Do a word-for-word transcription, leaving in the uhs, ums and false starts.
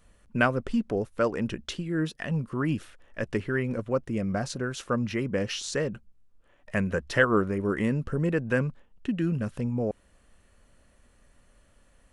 Now the people fell into tears and grief at the hearing of what the ambassadors from Jabesh said, and the terror they were in permitted them to do nothing more.